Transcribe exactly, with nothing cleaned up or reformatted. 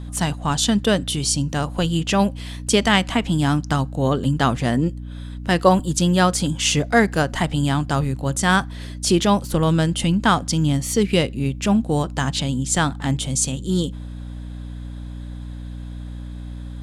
在华盛顿举行的会议中接待太平洋岛国领导人。白宫已经邀请十二个太平洋岛屿国家，其中所罗门群岛今年四月与中国达成一项安全协议。